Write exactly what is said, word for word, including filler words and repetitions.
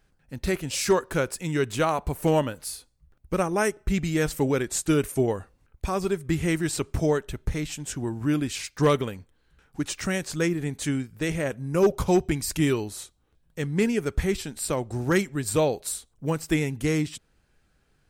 and taking shortcuts in your job performance. But I like P B S for what it stood for. Positive behavior support to patients who were really struggling, which translated into they had no coping skills. And many of the patients saw great results once they engaged.